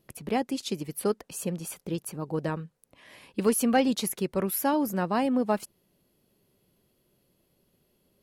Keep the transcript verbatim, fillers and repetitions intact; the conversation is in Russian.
октября тысяча девятьсот семьдесят третьего года. Его символические паруса узнаваемы во всем